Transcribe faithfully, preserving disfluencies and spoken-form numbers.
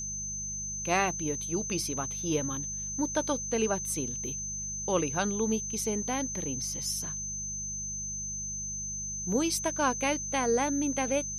Kääpiöt jupisivat hieman, mutta tottelivat silti. Olihan Lumikki sentään prinsessa. Muistakaa käyttää lämmintä vettä,